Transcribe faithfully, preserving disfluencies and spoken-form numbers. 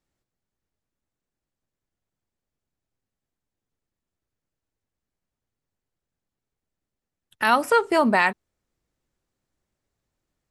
I also feel bad.